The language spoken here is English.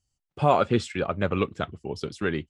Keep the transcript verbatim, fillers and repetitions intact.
part of history that I've never looked at before. So it's really